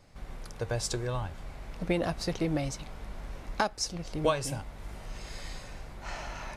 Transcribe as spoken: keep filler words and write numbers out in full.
The best of your life? It's been absolutely amazing. Absolutely amazing. Why is that?